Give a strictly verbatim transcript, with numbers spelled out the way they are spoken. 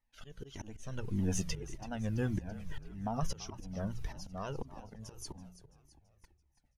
Friedrich-Alexander-Universität Erlangen-Nürnberg den Masterstudiengang Personal und Organisation.